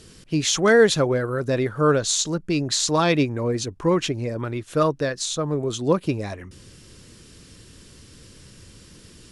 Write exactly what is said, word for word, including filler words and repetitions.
He swears, however, that he heard a slipping, sliding noise approaching him and he felt that someone was looking at him.